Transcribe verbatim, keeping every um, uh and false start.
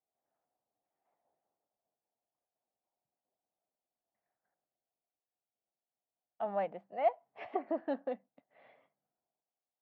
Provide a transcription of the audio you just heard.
甘いですね。